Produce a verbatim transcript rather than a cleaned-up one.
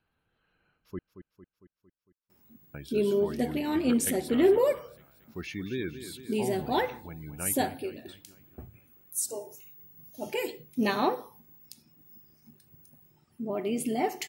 For, for, for, for, for, for, you move the crayon in circular mode. For she lives. These are called circular. So, okay. Now, what is left?